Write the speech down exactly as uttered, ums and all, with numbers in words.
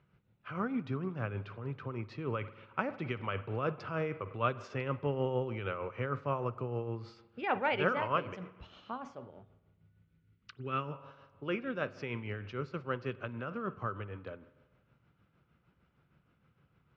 How are you doing that in twenty twenty-two? Like, I have to give my blood type, a blood sample, you know, hair follicles. Yeah, right, They're exactly. on It's me. impossible. Well, later that same year, Joseph rented another apartment in Denver.